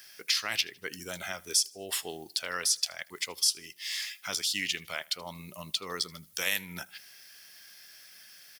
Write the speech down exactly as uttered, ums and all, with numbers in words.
but tragic that you then have this awful terrorist attack, which obviously has a huge impact on, on tourism. And then